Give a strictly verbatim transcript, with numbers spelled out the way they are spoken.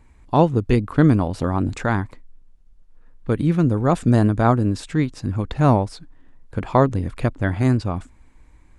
All the big criminals are on the track. But even the rough men about in the streets and hotels could hardly have kept their hands off.